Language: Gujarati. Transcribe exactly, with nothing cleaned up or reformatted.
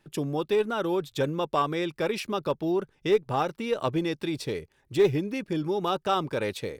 ચુમ્મોતેરના રોજ જન્મ પામેલ કરિશ્મા કપૂર એક ભારતીય અભિનેત્રી છે જે હિન્દી ફિલ્મોમાં કામ કરે છે.